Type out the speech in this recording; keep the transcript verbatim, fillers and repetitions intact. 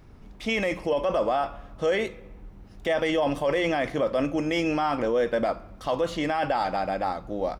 พี่ในครัวก็แบบว่าเฮ้ยแกไปยอมเขาได้ยังไงคือแบบตอนนั้นกูนิ่งมากเลยเว้ยแต่แบบเขาก็ชี้หน้าด่าด่าด่าด่ากูอะ